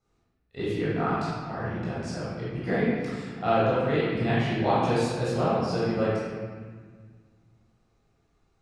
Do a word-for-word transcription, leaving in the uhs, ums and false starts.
If you have not already done so, it'd be great. Uh, don't forget, you can actually watch us as well, so if you'd like to